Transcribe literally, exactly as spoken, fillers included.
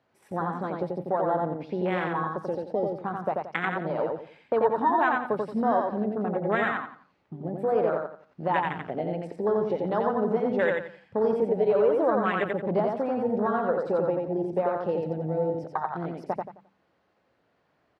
Last night, just before eleven p m, officers closed Prospect Avenue. They were called out for smoke coming from underground. Moments later, that happened, an explosion. No one was injured. Police said the video is a reminder for pedestrians and drivers to obey police barricades when roads are unexpected.